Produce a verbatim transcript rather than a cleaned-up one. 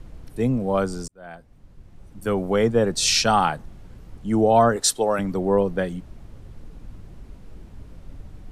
Thing was is that the way that it's shot, you are exploring the world that you